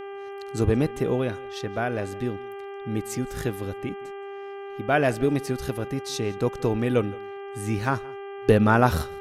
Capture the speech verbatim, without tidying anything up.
זו באמת תיאוריה שבאה להסביר מציאות חברתית. היא באה להסביר מציאות חברתית שדוקטור מלון זיהה במהלך